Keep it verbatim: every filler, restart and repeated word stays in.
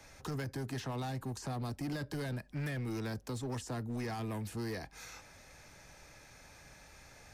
követők és a lájkok számát illetően nem ő lett az ország új államfője.